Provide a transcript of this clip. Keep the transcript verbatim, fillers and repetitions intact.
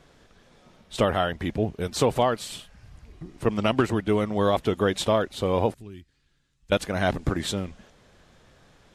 start hiring people. And so far, it's from the numbers we're doing, we're off to a great start. So hopefully that's going to happen pretty soon.